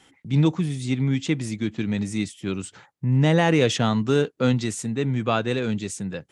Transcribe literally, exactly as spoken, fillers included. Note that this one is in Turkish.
bin dokuz yüz yirmi üçe bizi götürmenizi istiyoruz. Neler yaşandı öncesinde, mübadele öncesinde?